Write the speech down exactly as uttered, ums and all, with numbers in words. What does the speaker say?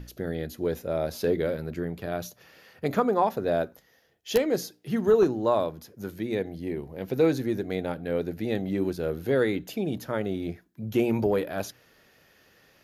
experience with uh, Sega and the Dreamcast. And coming off of that, Seamus, he really loved the V M U. And for those of you that may not know, the V M U was a very teeny tiny Game Boy-esque